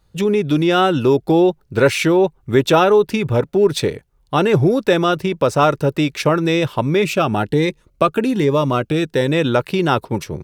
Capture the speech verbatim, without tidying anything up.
જુની દુનિયા, લોકો, દૃશ્યો, વિચારોથી ભરપૂર છે, અને હું તેમાંથી પસાર થતી ક્ષણને હંમેશા માટે, પકડી લેવા માટે તેને લખી નાંખું છું.